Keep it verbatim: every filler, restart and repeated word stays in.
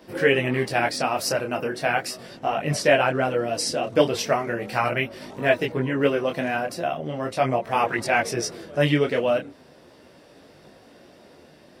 creating a new tax to offset another tax. Uh, instead, I'd rather us uh, build a stronger economy. And I think when you're really looking at, uh, when we're talking about property taxes, I think you look at what